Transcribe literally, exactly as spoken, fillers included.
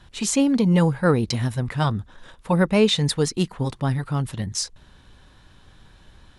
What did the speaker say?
She seemed in no hurry to have them come, for her patience was equalled by her confidence.